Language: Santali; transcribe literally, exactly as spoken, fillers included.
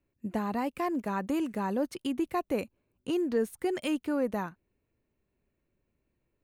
ᱫᱟᱨᱟᱭᱠᱟᱱ ᱜᱟᱫᱮᱞ ᱜᱟᱞᱚᱪ ᱤᱫᱤ ᱠᱟᱛᱮ ᱤᱧ ᱨᱟᱹᱥᱠᱟᱹᱧ ᱟᱹᱭᱠᱟᱹᱣ ᱮᱫᱟ ᱾